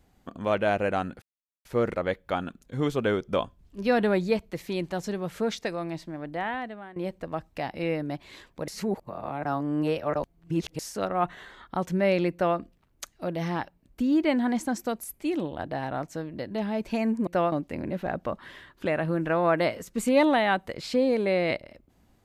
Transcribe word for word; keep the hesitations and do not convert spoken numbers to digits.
var där redan förra veckan. Hur såg det ut då? Ja, det var jättefint. Alltså det var första gången som jag var där. Det var en jättevacker ö med både sokarang och vilkessor och allt möjligt. Och, och det här, tiden har nästan stått stilla där. Alltså det, det har inte hänt något, någonting ungefär på flera hundra år. Det speciella är att Själö